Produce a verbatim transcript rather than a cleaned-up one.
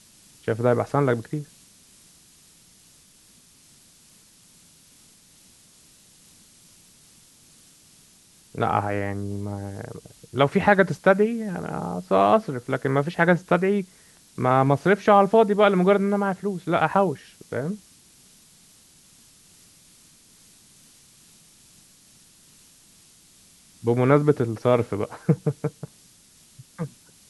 شايف ده هيبقى احسن لك بكتير. لا يعني ما لو في حاجة تستدعي انا أص- اصرف، لكن ما فيش حاجة تستدعي ما مصرفش على الفاضي بقى لمجرد ان انا معايا فلوس، لا احوش، فاهم. بمناسبة الصرف بقى